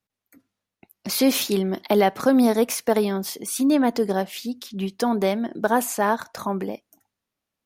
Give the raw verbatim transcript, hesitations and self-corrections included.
Ce film est la première expérience cinématographique du tandem Brassard-Tremblay.